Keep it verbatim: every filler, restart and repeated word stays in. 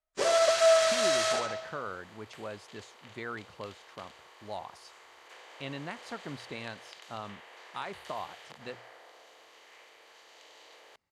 is what occurred, which was this very close Trump loss. And in that circumstance, um, I thought that